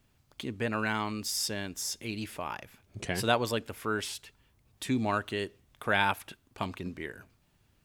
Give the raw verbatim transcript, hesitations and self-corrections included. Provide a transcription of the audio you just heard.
been around since eighty-five. Okay. So that was like the first two market craft pumpkin beer.